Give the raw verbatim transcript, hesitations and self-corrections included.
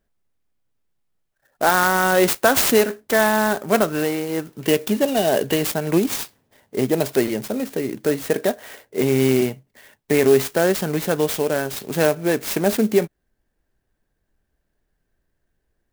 Ah, está cerca, bueno, de, de aquí de la de San Luis, eh, yo no estoy en San Luis, estoy, estoy cerca, eh, pero está de San Luis a dos horas, o sea, ve- se me hace un tiempo.